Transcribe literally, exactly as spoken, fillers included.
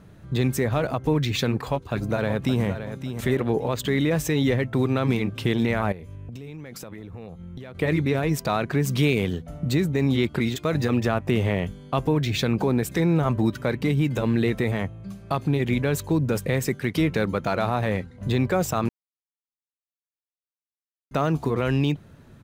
जिनसे हर अपोजिशन खौफजदा रहती हैं। फिर वो ऑस्ट्रेलिया से यह टूर्नामेंट खेलने आए। ग्लेन मैक्सवेल हो या कैरिबियाई स्टार क्रिस गेल, जिस दिन ये क्रीज पर जम जाते हैं, अपोजिशन को निस्तेनाबूद करके ही दम लेते हैं। अपने रीडर्स को दस ऐसे क्रिकेटर बता रहा है जिनका सामना को रणनीति